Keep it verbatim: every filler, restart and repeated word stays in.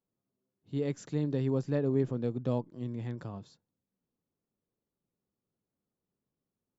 he exclaimed that he was led away from the dock in handcuffs